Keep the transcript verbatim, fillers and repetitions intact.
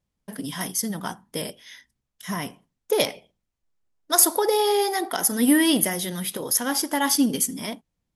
に、はい、そういうのがあって、はい。で、まあそこでなんかその ユーエーイー 在住の人を探してたらしいんですね。